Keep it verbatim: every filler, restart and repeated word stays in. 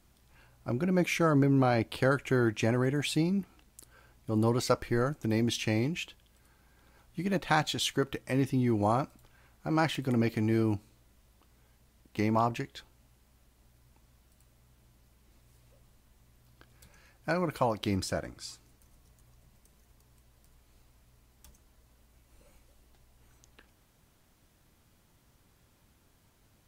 I'm going to make sure I'm in my character generator scene. You'll notice up here the name is changed. You can attach a script to anything you want. I'm actually going to make a new game object. And I'm going to call it game settings.